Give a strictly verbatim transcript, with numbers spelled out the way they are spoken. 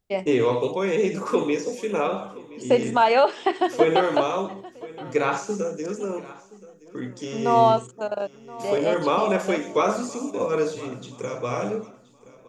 Eu acompanhei do começo ao final Você e desmaiou? foi normal, graças a Deus não, porque Nossa, foi é, é normal, né? difícil, né? Foi quase cinco horas de, de trabalho